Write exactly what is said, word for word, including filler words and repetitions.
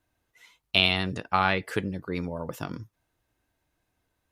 And I couldn't agree more with him.